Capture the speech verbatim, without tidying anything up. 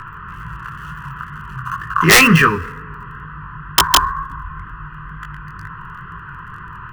The angel.